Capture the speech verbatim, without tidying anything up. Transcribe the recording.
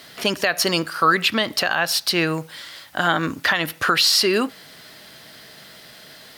I think that's an encouragement to us to um, kind of pursue.